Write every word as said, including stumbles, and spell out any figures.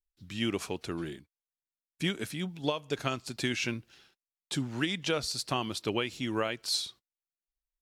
beautiful to read. If you, if you love the Constitution, to read Justice Thomas the way he writes,